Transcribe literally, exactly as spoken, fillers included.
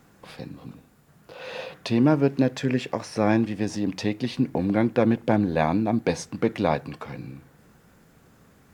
finden. Thema wird natürlich auch sein, wie wir Sie im täglichen Umgang damit beim Lernen am besten begleiten können.